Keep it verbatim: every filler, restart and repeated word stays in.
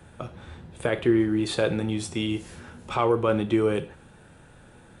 factory reset and then use the power button to do it.